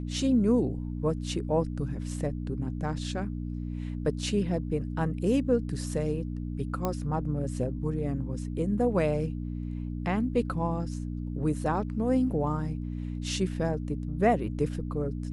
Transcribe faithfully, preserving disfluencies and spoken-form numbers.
She knew what she ought to have said to Natasha, but she had been unable to say it because Mademoiselle Bourienne was in the way, and because, without knowing why, she felt it very difficult